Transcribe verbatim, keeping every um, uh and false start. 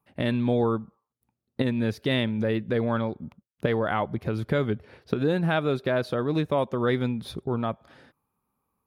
and more in this game. They they weren't they were out because of COVID. So they didn't have those guys. So I really thought the Ravens were not